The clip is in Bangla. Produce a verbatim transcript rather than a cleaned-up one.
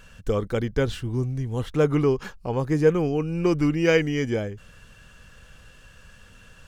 তরকারিটার সুগন্ধি মশলাগুলো আমাকে যেন অন্য দুনিয়ায় নিয়ে যায়।